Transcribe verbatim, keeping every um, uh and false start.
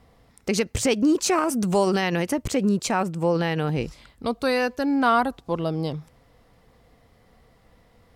Takže přední část volné nohy, co je přední část volné nohy? No to je ten nárt, podle mě.